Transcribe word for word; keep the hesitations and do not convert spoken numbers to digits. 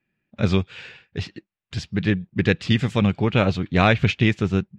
Also ich das mit den mit der Tiefe von Ricotta, also ja, ich verstehe es, dass er